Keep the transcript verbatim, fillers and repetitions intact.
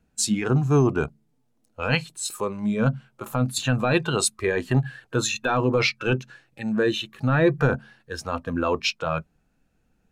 zieren würde. Rechts von mir befand sich ein weiteres Pärchen, das sich darüber stritt, in welche Kneipe es nach dem lautstarken